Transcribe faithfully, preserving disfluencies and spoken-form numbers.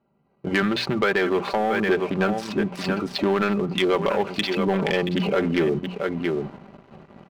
Wir müssen bei der Reform der Finanzinstitutionen und ihrer Beaufsichtigung ähnlich agieren.